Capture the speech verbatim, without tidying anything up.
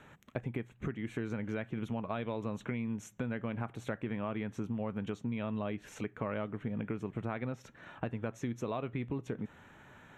I think if producers and executives want eyeballs on screens, then they're going to have to start giving audiences more than just neon light, slick choreography, and a grizzled protagonist. I think that suits a lot of people. It certainly